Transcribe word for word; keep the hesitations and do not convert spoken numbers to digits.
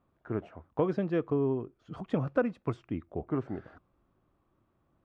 그렇죠. 거기서 이제 그 속칭 헛다리 짚을 수도 있고. 그렇습니다.